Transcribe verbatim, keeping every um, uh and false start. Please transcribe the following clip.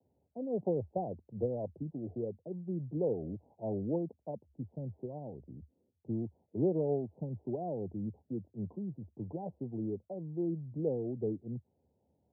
I know for a fact there are people who at every blow are worked up to sensuality, to literal sensuality which increases progressively at every blow they in